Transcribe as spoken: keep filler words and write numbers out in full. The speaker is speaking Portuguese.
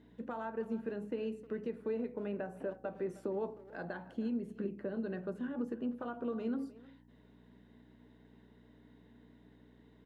de palavras em francês, porque foi recomendação da pessoa daqui me explicando, né? Falou assim, ah, você tem que falar pelo menos